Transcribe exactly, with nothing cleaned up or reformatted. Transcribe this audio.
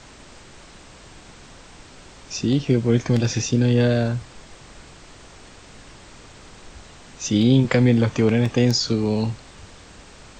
Sí, que por último el asesino ya... Sí, en cambio los tiburones están en su...